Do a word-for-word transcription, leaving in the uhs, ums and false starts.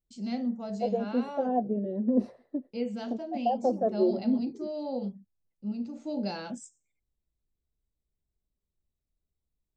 né? Não pode A gente errar. sabe, né? Dá Exatamente. pra Então, saber. é muito, muito fugaz.